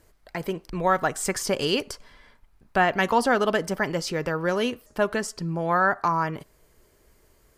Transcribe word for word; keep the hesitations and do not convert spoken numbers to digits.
I think more of like six to eight. But my goals are a little bit different this year. They're really focused more on